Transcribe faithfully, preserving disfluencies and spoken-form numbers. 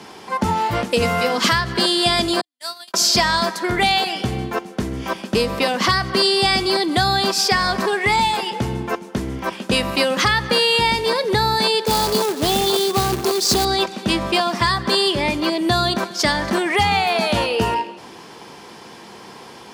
If you're happy and you know it, shout hooray! If you're happy and you know it, shout hooray! If you're happy and you know it and you really want to show it, if you're happy and you know it, shout hooray!